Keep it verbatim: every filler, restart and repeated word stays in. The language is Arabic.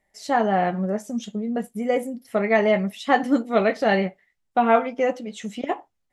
مش على مدرسة المشاغبين، بس دي لازم تتفرجي عليها، ما فيش حد ما اتفرجش عليها، فحاولي كده تبقي تشوفيها.